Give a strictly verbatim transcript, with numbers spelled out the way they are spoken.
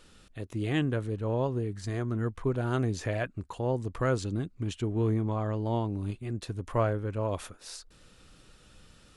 At the end of it all, the examiner put on his hat and called the president, Mister William R. Longley, into the private office.